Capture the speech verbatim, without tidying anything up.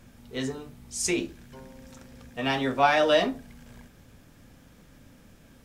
is in C. And on your violin,